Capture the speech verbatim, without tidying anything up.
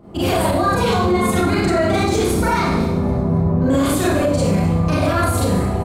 Because I want to help Master Richter avenge his friend. Master Richter and Aster